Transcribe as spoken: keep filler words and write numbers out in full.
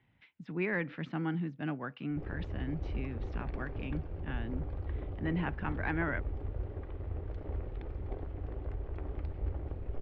It's weird for someone who's been a working person to stop working and and then have conver I remember